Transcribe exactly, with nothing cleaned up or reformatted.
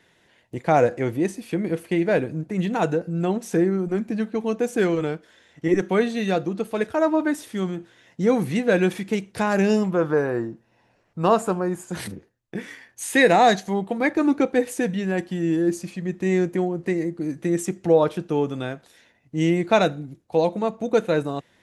E, cara, eu vi esse filme, eu fiquei, velho, não entendi nada, não sei, não entendi o que aconteceu, né? E aí, depois de adulto, eu falei, cara, eu vou ver esse filme. E eu vi, velho, eu fiquei, caramba, velho. Nossa, mas será? Tipo, como é que eu nunca percebi, né, que esse filme tem, tem, um- tem, tem esse plot todo, né? E, cara, coloca uma pulga atrás da nossa.